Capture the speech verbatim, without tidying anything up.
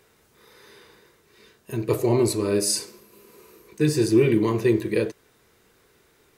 And performance-wise, this is really one thing to get.